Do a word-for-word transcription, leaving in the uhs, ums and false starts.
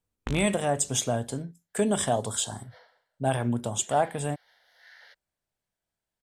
Meerderheidsbesluiten kunnen geldig zijn, maar er moet dan sprake zijn